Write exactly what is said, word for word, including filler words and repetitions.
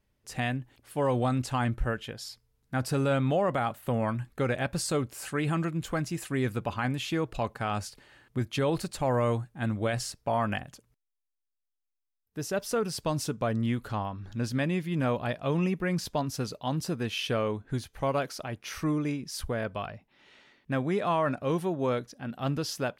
ten for a one-time purchase. Now, to learn more about Thorn, go to episode three hundred twenty-three of the Behind the Shield podcast with Joel Totoro and Wes Barnett. This episode is sponsored by Newcom, and as many of you know, I only bring sponsors onto this show whose products I truly swear by. Now, we are an overworked and underslept